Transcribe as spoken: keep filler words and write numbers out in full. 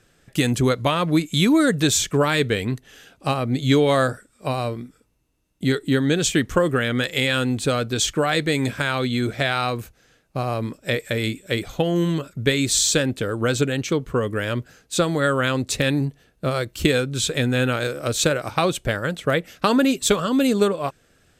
into it, Bob. We you were describing um, your um, your your ministry program and uh, describing how you have um, a, a a home-based center, residential program, somewhere around ten uh, kids, and then a, a set of house parents. Right? How many? So how many little? Uh,